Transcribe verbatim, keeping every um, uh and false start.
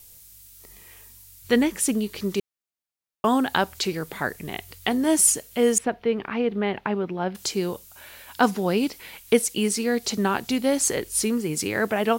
The next thing you can do is own up to your part in it. And this is something I admit I would love to avoid. It's easier to not do this. It seems easier, but I don't